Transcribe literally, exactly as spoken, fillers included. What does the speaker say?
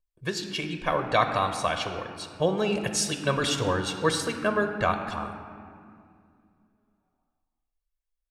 Visit j d power dot com slash awards, only at Sleep Number stores or sleep number dot com.